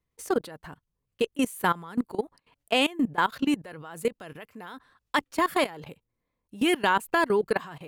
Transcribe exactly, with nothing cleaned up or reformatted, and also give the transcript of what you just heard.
سوچا تھا کہ اس سامان کو عین داخلی دروازے پر رکھنا اچھا خیال ہے۔ یہ راستہ روک رہا ہے۔